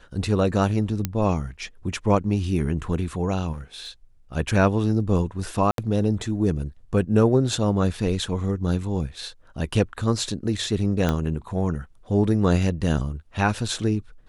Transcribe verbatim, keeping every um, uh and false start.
until I got into the barge, which brought me here in twenty-four hours. I traveled in the boat with five men and two women, but no one saw my face or heard my voice. I kept constantly sitting down in a corner, holding my head down, half asleep,